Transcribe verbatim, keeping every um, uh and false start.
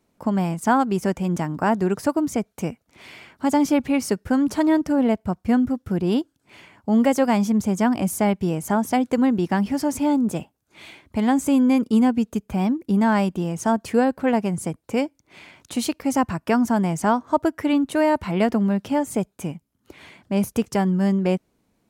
코메에서 미소된장과 누룩소금 세트, 화장실 필수품 천연 토일렛 퍼퓸 푸풀이, 온가족 안심세정 에스알비에서 쌀뜨물 미강 효소 세안제, 밸런스 있는 이너뷰티템 이너아이디에서 듀얼 콜라겐 세트, 주식회사 박경선에서 허브크린 쪼야 반려동물 케어 세트, 메스틱 전문 메,